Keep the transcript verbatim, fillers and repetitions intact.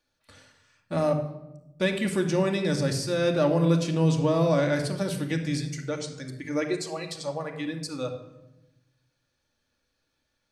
Uh, thank you for joining. As I said, I want to let you know as well, I, I sometimes forget these introduction things because I get so anxious. I want to get into the